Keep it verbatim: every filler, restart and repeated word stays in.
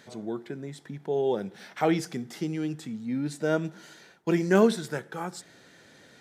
has worked in these people and how he's continuing to use them. What he knows is that God's